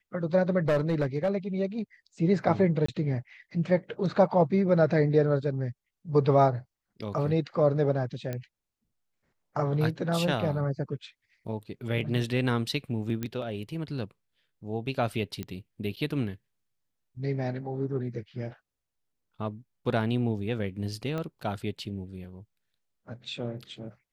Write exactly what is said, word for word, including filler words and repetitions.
But उतना तुम्हें डर नहीं लगेगा, लेकिन ये कि सीरीज काफी हाँ। इंटरेस्टिंग है। इनफैक्ट उसका कॉपी भी बना था इंडियन वर्जन में, बुधवार। ओके। अवनीत कौर ने बनाया था शायद, अवनीत नाम है, अच्छा। क्या नाम है, ऐसा कुछ। ओके, वेडनेसडे नाम से एक मूवी भी तो आई थी, मतलब वो भी काफी अच्छी थी, देखिए तुमने? नहीं, मैंने मूवी तो नहीं देखी यार। हाँ, पुरानी मूवी है वेडनेसडे, और काफी अच्छी मूवी है वो। अच्छा अच्छा।